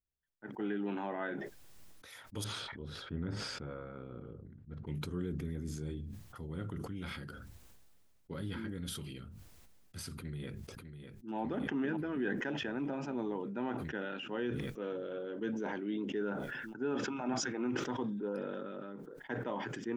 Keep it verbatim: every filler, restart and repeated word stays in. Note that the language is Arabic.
اكل ليل ونهار عادي. بص بص في ناس آه، بتكنترول الدنيا دي ازاي. هو ياكل كل حاجة وأي حاجة مم. نفسه فيها، بس بكميات كميات موضوع كميات الكميات ده ما بياكلش، يعني انت مثلا لو قدامك آه، شويه كميات. آه، بيتزا حلوين كده، هتقدر تمنع نفسك ان انت تاخد آه، حته او حتتين